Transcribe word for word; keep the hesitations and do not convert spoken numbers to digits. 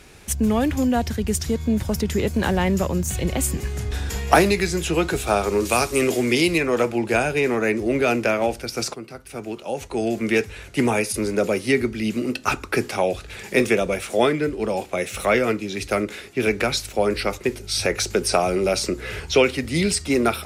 neunhundert registrierten Prostituierten allein bei uns in Essen. Einige sind zurückgefahren und warten in Rumänien oder Bulgarien oder in Ungarn darauf, dass das Kontaktverbot aufgehoben wird. Die meisten sind aber hier geblieben und abgetaucht. Entweder bei Freunden oder auch bei Freiern, die sich dann ihre Gastfreundschaft mit Sex bezahlen lassen. Solche Deals gehen nach